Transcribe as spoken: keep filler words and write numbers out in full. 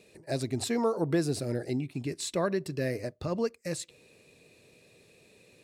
as a consumer or business owner, and you can get started today at public S Q